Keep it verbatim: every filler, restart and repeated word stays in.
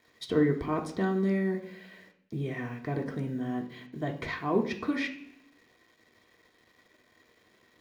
Store your pots down there. Yeah, gotta clean that. The couch cushion.